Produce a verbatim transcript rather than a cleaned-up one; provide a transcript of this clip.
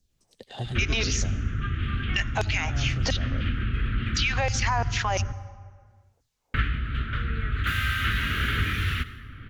It needs. Okay. Do, do you guys have like?